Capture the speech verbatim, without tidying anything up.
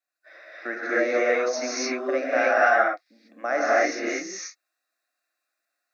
Porque aí eu consigo treinar mais vezes